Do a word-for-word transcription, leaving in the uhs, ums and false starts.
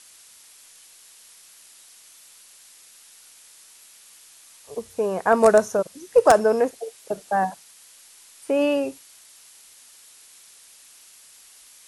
Sí, amoroso. Es que cuando uno está, está- sí,